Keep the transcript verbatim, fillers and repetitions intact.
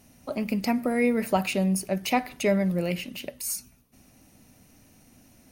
and contemporary reflections of Czech-German relationships.